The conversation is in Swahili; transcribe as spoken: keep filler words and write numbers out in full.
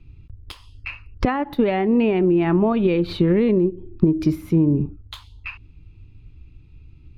Tatu ya nne ya mia moja ishirini ni tisini.